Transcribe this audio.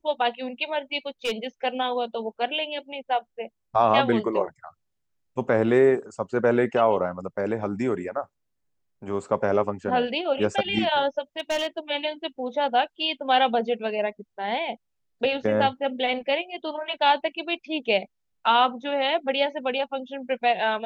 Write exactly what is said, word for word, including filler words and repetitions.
वो बाकी उनकी मर्जी, कुछ चेंजेस करना होगा तो वो कर लेंगे अपने हिसाब से। हाँ हाँ क्या बिल्कुल, बोलते और हो? क्या। तो पहले, सबसे पहले क्या ठीक हो है। रहा है, मतलब पहले हल्दी हो रही है ना, जो उसका पहला फंक्शन है, हल्दी हो रही या पहले, संगीत है? अ, सबसे पहले तो मैंने उनसे पूछा था कि तुम्हारा बजट वगैरह कितना है, भाई उस है। हिसाब से हम प्लान करेंगे। तो उन्होंने कहा था कि भाई ठीक है, आप जो है बढ़िया से बढ़िया फंक्शन प्रिपेयर